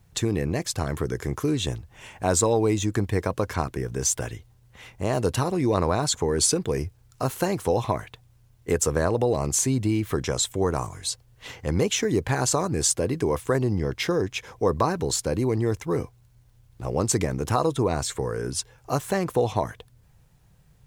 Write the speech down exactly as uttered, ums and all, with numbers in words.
Tune in next time for the conclusion. As always, you can pick up a copy of this study. And the title you want to ask for is simply A Thankful Heart. It's available on C D for just four dollars. And make sure you pass on this study to a friend in your church or Bible study when you're through. Now, once again, the title to ask for is A Thankful Heart.